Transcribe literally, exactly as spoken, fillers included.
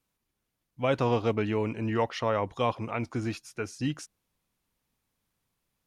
Weitere Rebellionen in Yorkshire brachen angesichts des Siegs